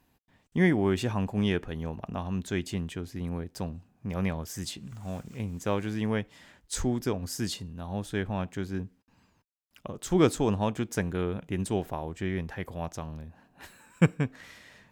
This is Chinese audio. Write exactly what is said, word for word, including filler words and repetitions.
因为我有一些航空业的朋友嘛，然后他们最近就是因为这种鸟鸟的事情，然后哎，你知道，就是因为出这种事情，然后所以话就是呃出个错，然后就整个连坐法，我觉得有点太夸张了。